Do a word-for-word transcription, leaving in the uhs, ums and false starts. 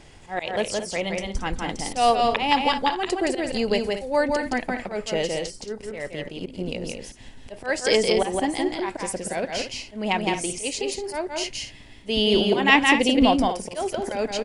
All right, let's just right into content. content. So, so I, am, I, I want to present you with four different approaches to group therapy that you can use. The first is lesson and practice approach. Then we have the station approach, the one activity multiple skills approach,